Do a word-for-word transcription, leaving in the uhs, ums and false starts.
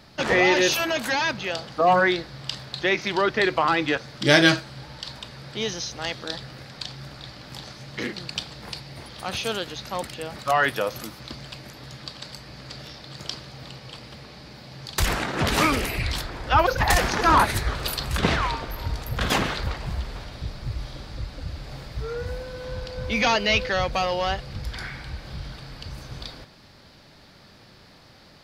Oh, I shouldn't have grabbed you. Sorry. J C rotated behind you. Yeah, I know. He is a sniper. I should have just helped you. Sorry, Justin. That was a headshot! You got Nacro, by the way.